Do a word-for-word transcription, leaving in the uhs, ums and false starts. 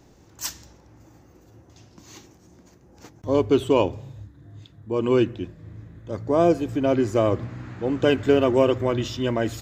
Olá pessoal, boa noite. Tá quase finalizado. Vamos estar entrando agora com uma lixinha mais